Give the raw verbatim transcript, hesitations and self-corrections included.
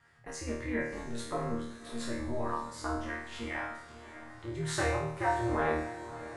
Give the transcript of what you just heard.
As he appeared indisposed to say more on the subject, she asked, "Did you sail, Captain Wang?"